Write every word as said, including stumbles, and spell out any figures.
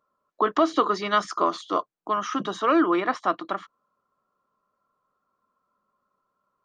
Quel posto così nascosto, conosciuto solo a lui, era stato traformato